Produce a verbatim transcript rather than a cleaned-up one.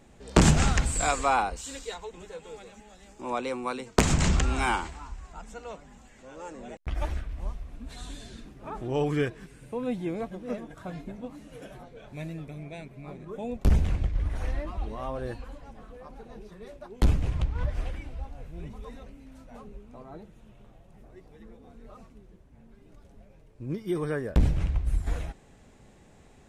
Awas. Wali wali. Nga. Wow deh. Hôm nay nhiều các khăn tiếng bốc. Mà nhìn bằng vàng không. Wow deh. Ini iya saja.